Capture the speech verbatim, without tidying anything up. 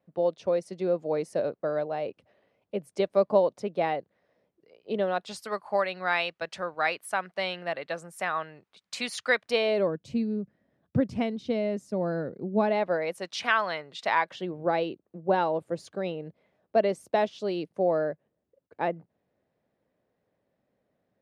bold choice to do a voiceover. Like, it's difficult to get, you know, not just the recording right, but to write something that it doesn't sound too scripted or too pretentious or whatever. It's a challenge to actually write well for screen, but especially for a